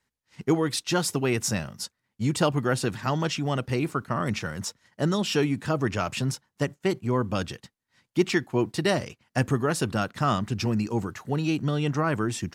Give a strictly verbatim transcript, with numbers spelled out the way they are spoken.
It works just the way it sounds. You tell Progressive how much you want to pay for car insurance, and they'll show you coverage options that fit your budget. Get your quote today at Progressive dot com to join the over twenty-eight million drivers who